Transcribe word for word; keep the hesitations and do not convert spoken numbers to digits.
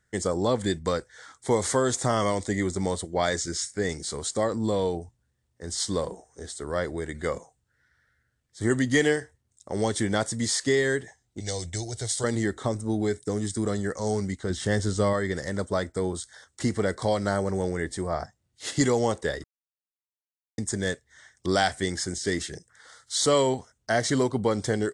I loved it, but for a first time, I don't think it was the most wisest thing. So start low and slow. It's the right way to go. So you're a beginner. I want you not to be scared. You know, do it with a friend who you're comfortable with. Don't just do it on your own, because chances are you're going to end up like those people that call nine one one when they're too high. You don't want that. Internet laughing sensation. So ask your local bud tender